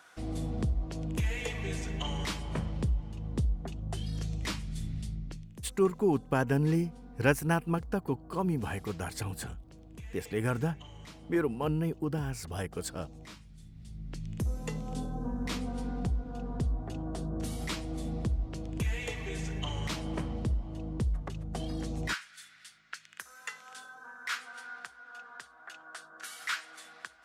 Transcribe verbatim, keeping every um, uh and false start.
स्टोरको उत्पादनले रचनात्मकताको कमी भएको दर्शाउँछ, त्यसले गर्दा मेरो मन नै उदास भएको छ।